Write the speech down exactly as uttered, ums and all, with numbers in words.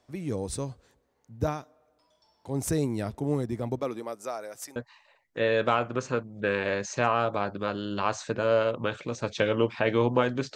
meraviglioso da consegna al comune di Campobello di Mazzara al sindaco. آه، بعد مثلا آه، ساعة بعد ما العزف ده ما يخلص هتشغل لهم حاجة وهم هيلبسوا